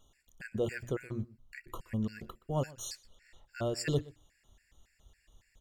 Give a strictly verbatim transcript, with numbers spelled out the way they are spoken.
the Ethereum Bitcoin like wallets. Uh, select